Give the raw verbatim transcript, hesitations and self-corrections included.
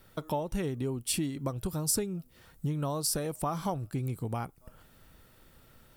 có thể điều trị bằng thuốc kháng sinh, nhưng nó sẽ phá hỏng kỳ nghỉ của bạn.